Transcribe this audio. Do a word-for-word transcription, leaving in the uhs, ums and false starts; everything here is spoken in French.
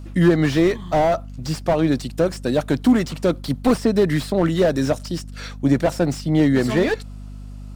U M G a disparu de TikTok, c'est-à-dire que tous les TikTok qui possédaient du son lié à des artistes ou des personnes signées U M G